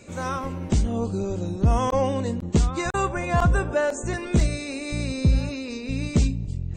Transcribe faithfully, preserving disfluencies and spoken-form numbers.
I'm so good alone, and you bring out the best in me.